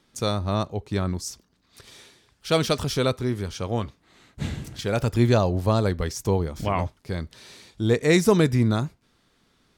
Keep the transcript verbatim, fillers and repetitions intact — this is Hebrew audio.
צא האוקיינוס. עכשיו אני אשאל אותך שאלת טריוויה, שרון. שאלת הטריוויה האהובה עליי בהיסטוריה. וואו. כן. לאיזו מדינה